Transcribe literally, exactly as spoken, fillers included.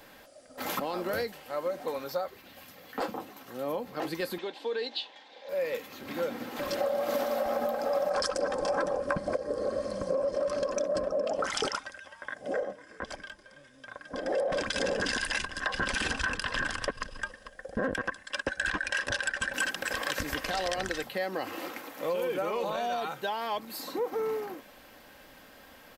Come on, Greg, how are we pulling this up? Well, happens to get some good footage. Hey, should be good. This is the colour under the camera. Oh, Dude, oh, oh Dubs.